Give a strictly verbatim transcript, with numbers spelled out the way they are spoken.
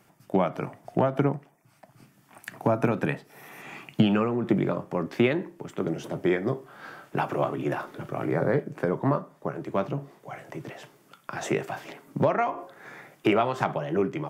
cuatro, cuatro, cuatro, tres. Y no lo multiplicamos por cien, puesto que nos está pidiendo la probabilidad. La probabilidad de cero coma cuarenta y cuatro cuarenta y tres. Así de fácil. Borro y vamos a por el último.